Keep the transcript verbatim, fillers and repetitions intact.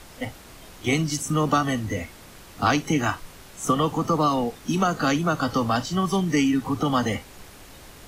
現実の場面で相手がその言葉を今か今かと待ち望んでいることまで